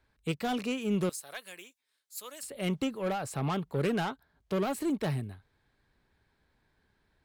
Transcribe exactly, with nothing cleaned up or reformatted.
ᱮᱠᱟᱞ ᱜᱮ! ᱤᱧ ᱫᱚ ᱥᱟᱨᱟ ᱜᱷᱟᱹᱲᱤ ᱥᱚᱨᱮᱥ ᱮᱱᱴᱤᱠ ᱚᱲᱟᱜ ᱥᱟᱢᱟᱱ ᱠᱚᱨᱮᱱᱟᱜ ᱛᱚᱞᱟᱥ ᱨᱤᱧ ᱛᱟᱦᱮᱱᱟ ᱾